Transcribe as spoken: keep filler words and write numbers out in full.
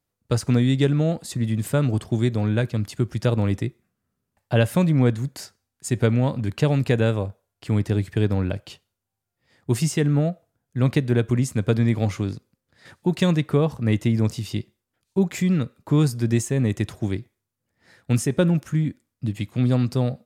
parce qu'on a eu également celui d'une femme retrouvée dans le lac un petit peu plus tard dans l'été. À la fin du mois d'août, c'est pas moins de quarante cadavres qui ont été récupérés dans le lac. Officiellement, l'enquête de la police n'a pas donné grand-chose. Aucun des corps n'a été identifié. Aucune cause de décès n'a été trouvée. On ne sait pas non plus depuis combien de temps